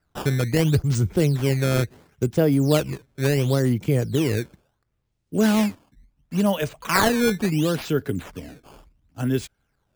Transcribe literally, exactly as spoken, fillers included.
and addendums and things in, uh, that tell you what and where you can't do it. Well, you know, if I lived in your circumstance on this